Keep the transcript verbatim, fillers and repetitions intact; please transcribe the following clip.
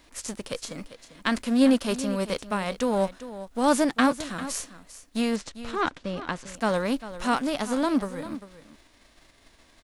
to the kitchen and communicating with it by a door was an outhouse, used partly as a scullery, partly as a lumber room.